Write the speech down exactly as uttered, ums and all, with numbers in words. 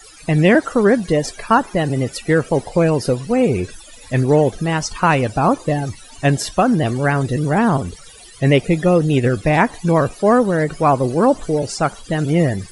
and their Charybdis caught them in its fearful coils of wave, and rolled mast high about them, and spun them round and round, and they could go neither back nor forward while the whirlpool sucked them in.